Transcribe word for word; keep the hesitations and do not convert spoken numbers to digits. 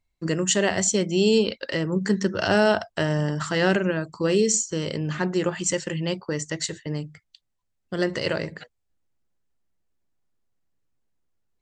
جنوب شرق آسيا دي آه، ممكن تبقى آه، خيار كويس، آه، إن حد يروح يسافر هناك ويستكشف هناك. ولا أنت إيه رأيك؟